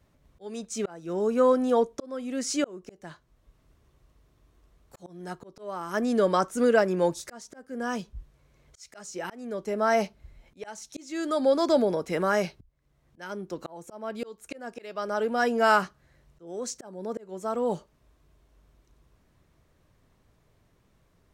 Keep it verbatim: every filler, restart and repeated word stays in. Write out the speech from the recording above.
おみちはようように夫の許しを受けた。こんなことは兄の松村にも聞かしたくない。しかし兄の手前、屋敷中の者どもの手前、なんとか収まりをつけなければなるまいが、どうしたものでござろう。